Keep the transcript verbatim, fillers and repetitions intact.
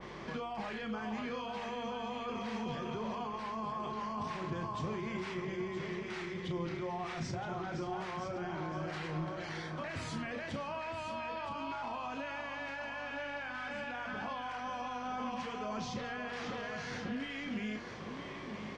دعای منی و دعا خودت تویی، تو دعا اثر نداره، اسم تو محاله از لبهام جدا شه.